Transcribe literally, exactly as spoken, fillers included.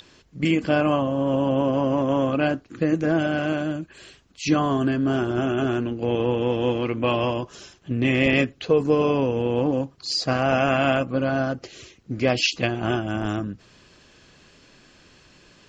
بیقرارت پدر، جان من قربان تو و صبرت گشتم.